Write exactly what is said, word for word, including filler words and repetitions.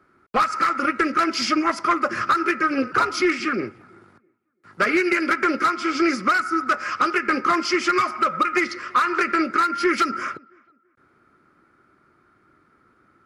What's called the written constitution? What's called the unwritten constitution? The Indian written constitution is versus the unwritten constitution of the British unwritten constitution.